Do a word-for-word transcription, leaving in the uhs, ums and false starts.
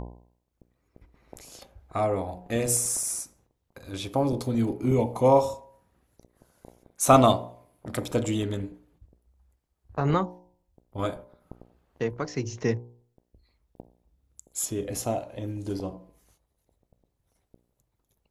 Alors, S. J'ai pas envie de retourner au E encore. Sanaa, la capitale du Yémen. Ah non, Ouais, je savais pas que ça existait. c'est S A N deux A.